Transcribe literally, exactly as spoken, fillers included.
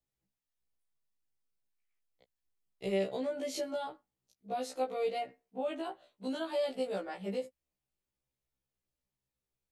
Ee, onun dışında başka böyle, bu arada bunları hayal demiyorum ben. Hedef